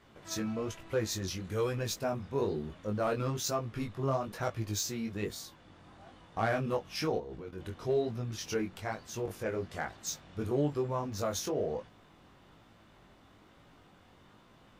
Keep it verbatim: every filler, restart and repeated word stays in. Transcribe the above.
It's in most places you go in Istanbul, and I know some people aren't happy to see this. I am not sure whether to call them stray cats or feral cats, but all the ones I saw